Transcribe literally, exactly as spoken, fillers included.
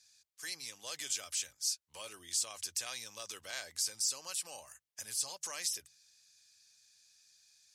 premium luggage options, buttery soft Italian leather bags, and so much more. And it's all priced at